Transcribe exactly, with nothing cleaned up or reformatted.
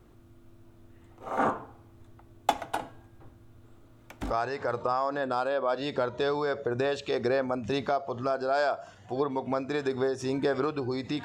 कार्यकर्ताओं ने नारेबाजी करते हुए प्रदेश के गृह मंत्री का पुतला जलाया। पूर्व मुख्यमंत्री दिग्विजय सिंह के विरुद्ध हुई थी